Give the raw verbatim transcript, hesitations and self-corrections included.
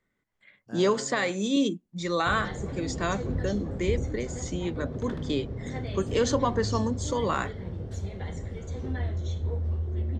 E eu Ah, saí de lá porque eu estava ficando depressiva. Por quê? Porque eu sou uma pessoa muito solar.